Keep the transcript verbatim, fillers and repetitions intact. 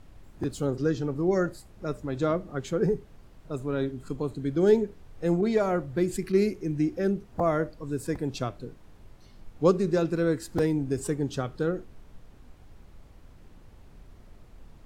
the translation of the words. That's my job, actually. That's what I'm supposed to be doing. And we are basically in the end part of the second chapter. What did the Alter Rebbe explain in the second chapter?